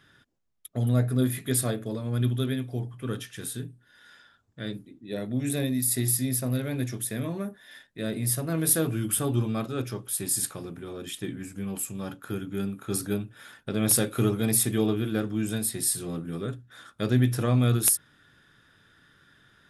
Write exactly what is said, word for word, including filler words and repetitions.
Onun hakkında bir fikre sahip olamam. Hani bu da beni korkutur açıkçası. Yani, ya bu yüzden hani sessiz insanları ben de çok sevmem ama ya insanlar mesela duygusal durumlarda da çok sessiz kalabiliyorlar. İşte üzgün olsunlar, kırgın, kızgın ya da mesela kırılgan hissediyor olabilirler. Bu yüzden sessiz olabiliyorlar. Ya da bir travma ya da